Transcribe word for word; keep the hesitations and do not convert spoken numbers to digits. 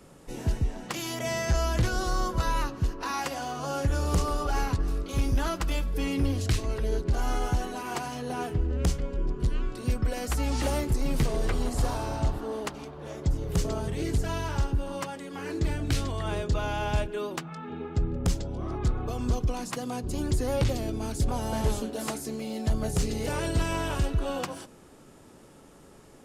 Them I think say them I smile. Them I see me, them I see I like go.